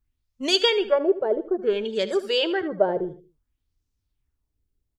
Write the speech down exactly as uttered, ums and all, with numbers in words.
నిగనిగని పలుకుదేనియలు వేమరు బారి।